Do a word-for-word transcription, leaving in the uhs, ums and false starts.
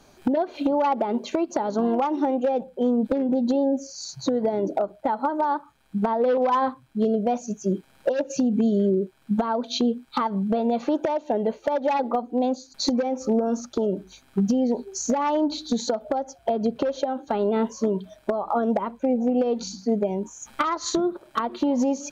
No fewer than three thousand one hundred indigenous students of Tafawa Balewa University, A T B U, Bauchi, have benefited from the federal government student loan scheme designed to support education financing for underprivileged students. A S U accuses